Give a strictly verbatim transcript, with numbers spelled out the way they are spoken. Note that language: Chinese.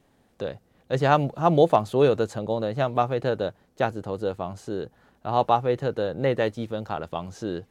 对，而且他他模仿所有的成功的人，像巴菲特的价值投资的方式，然后巴菲特的内在积分卡的方式，